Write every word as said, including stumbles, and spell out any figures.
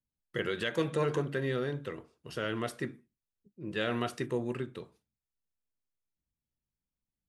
Pero ya con todo el contenido dentro. O sea, es más tipo, ya es más tipo burrito.